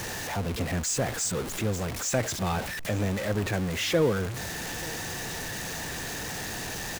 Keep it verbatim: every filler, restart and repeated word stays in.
how they can have sex. So it feels like sex bot, and then every time they show her,